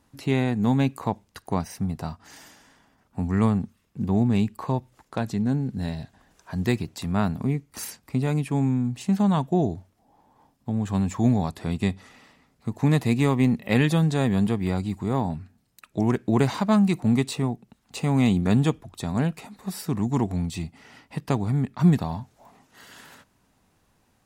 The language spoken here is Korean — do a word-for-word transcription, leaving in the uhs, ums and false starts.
티의 노 메이크업 듣고 왔습니다. 물론 노 메이크업까지는 네, 안 되겠지만 굉장히 좀 신선하고 너무 저는 좋은 것 같아요. 이게 국내 대기업인 L전자의 면접 이야기고요. 올해, 올해 하반기 공개 채용, 채용의 이 면접 복장을 캠퍼스 룩으로 공지했다고 합니다.